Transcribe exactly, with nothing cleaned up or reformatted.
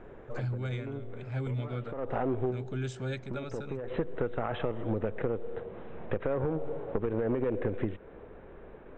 كهواية أنا هاوي الموضوع ده، أسفرت عنه لو كل شوية كده مثلا توقيع ستة عشر مذكرة تفاهم وبرنامجا تنفيذيا.